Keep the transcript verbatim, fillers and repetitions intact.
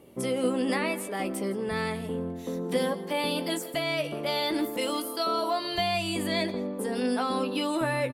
Do nights like tonight, the pain is fading, feels so amazing to know you hurt